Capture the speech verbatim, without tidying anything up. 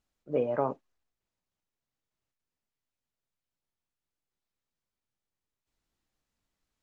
vero.